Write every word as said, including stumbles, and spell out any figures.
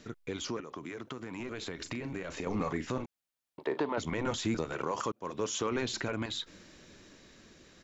el suelo cubierto de nieve se extiende hacia un horizonte más menos ido de rojo por dos soles carmes.